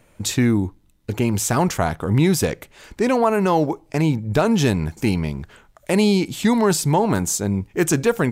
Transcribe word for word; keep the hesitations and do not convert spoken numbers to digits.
to a game soundtrack or music. They don't want to know any dungeon theming, any humorous moments, and it's a different